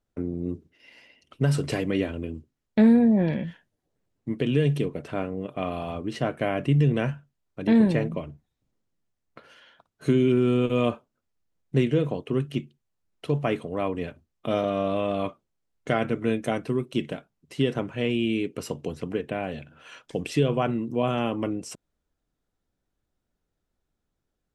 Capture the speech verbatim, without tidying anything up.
มันน่าสนใจมาอย่างหนึ่งอืมมันเป็นเรื่องเกี่ยวกับทางเอ่อวิชาการที่หนึ่งนะอันนี้ผมอืมแจ้งก่อนคือในเรื่องของธุรกิจทั่วไปของเราเนี่ยเอ่อการดำเนินการธุรกิจอะที่จะทำให้ประสบผลสำเร็จได้อะผมเชื่อวันว่ามัน